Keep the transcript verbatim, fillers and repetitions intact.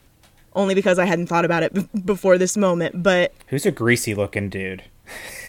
only because I hadn't thought about it b- before this moment, but... Who's a greasy-looking dude?